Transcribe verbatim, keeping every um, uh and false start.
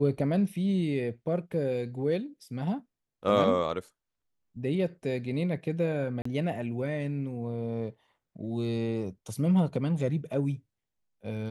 وكمان في بارك جويل اسمها. تمام. اه عارف. ديت جنينة كده مليانة ألوان و... وتصميمها كمان غريب قوي.